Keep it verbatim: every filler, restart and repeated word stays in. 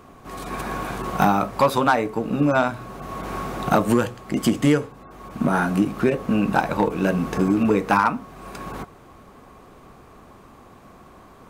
À, con số này cũng à, à, vượt cái chỉ tiêu mà nghị quyết đại hội lần thứ mười tám